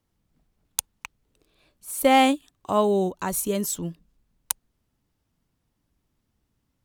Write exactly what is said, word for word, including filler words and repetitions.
Sɛ́ ɔ́ woo a sie nsu.